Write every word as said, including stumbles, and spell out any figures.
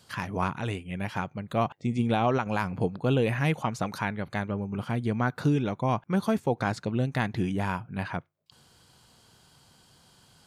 ขายวะอะไรอย่างเงี้ยนะครับมันก็จริงๆแล้วหลังๆผมก็เลยให้ความสำคัญกับการประเมินมูลค่าเยอะมากขึ้นแล้วก็ไม่ค่อยโฟกัสกับเรื่องการถือยาวนะครับ